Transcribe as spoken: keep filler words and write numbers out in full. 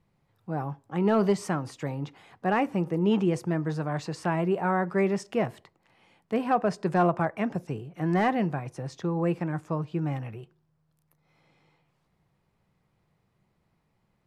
Well, I know this sounds strange, but I think the neediest members of our society are our greatest gift. They help us develop our empathy, and that invites us to awaken our full humanity.